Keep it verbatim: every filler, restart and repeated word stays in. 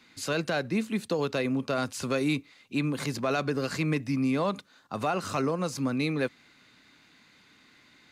ישראל תעדיף לפתור את העימות הצבאי עם חיזבאללה בדרכים מדיניות, אבל חלון הזמנים